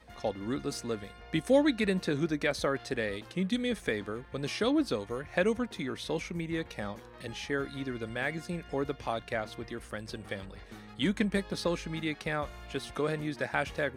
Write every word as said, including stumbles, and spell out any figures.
called Rootless Living. Before we get into who the guests are today, can you do me a favor? When the show is over, head over to your social media account and share either the magazine or the podcast with your friends and family. You can pick the social media account. Just go ahead and use the hashtag